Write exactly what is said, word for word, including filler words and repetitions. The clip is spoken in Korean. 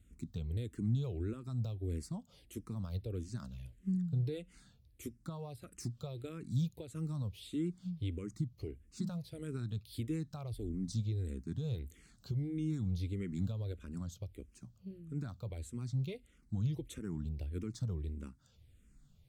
그렇기 때문에 금리가 올라간다고 해서 주가가 많이 떨어지지 않아요. 음. 근데 주가와 사, 주가가 이익과 상관없이 음. 이 멀티플 시장 참여자들의 기대에 따라서 움직이는 애들은 금리의 움직임에 민감하게 반영할 수밖에 없죠. 음. 근데 아까 말씀하신 게 뭐 일곱 차례 올린다, 여덟 차례 올린다.